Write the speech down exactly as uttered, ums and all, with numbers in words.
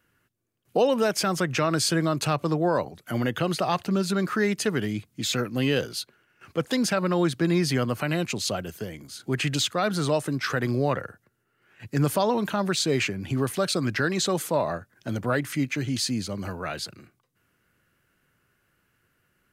All of that sounds like John is sitting on top of the world, and when it comes to optimism and creativity, he certainly is. But things haven't always been easy on the financial side of things, which he describes as often treading water. In the following conversation, he reflects on the journey so far and the bright future he sees on the horizon.